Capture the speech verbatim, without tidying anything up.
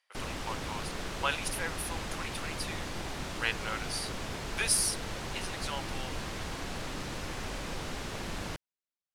From the podcast, my least favourite film of twenty twenty-two, Red Notice. This is an example